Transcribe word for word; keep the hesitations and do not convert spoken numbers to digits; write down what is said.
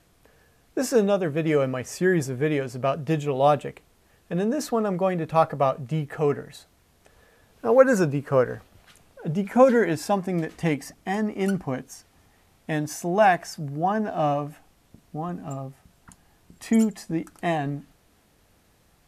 This is another video in my series of videos about digital logic, and in this one I'm going to talk about decoders. Now, what is a decoder? A decoder is something that takes n inputs and selects one of one of two to the n